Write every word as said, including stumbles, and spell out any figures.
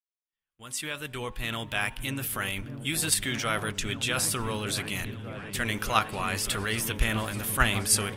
Once you have the door panel back in the frame, use a screwdriver to adjust the rollers again, turning clockwise to raise the panel in the frame so it